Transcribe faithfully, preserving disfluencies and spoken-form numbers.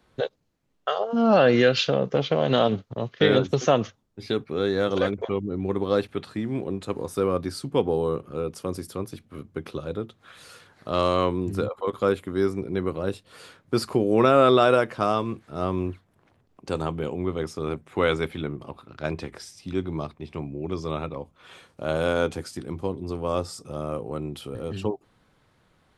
Ne? Ah, ja, schau, da schau einer an. Okay, Ja, ich habe interessant. ich hab, äh, Sehr jahrelang cool. Firmen im Modebereich betrieben und habe auch selber die Super Bowl äh, zwanzig zwanzig be bekleidet. Ähm, sehr Mhm. erfolgreich gewesen in dem Bereich. Bis Corona dann leider kam. Ähm, Dann haben wir umgewechselt. Ich habe vorher sehr viel im, auch rein Textil gemacht, nicht nur Mode, sondern halt auch äh, Textilimport und sowas. Äh, und äh, Mhm. schon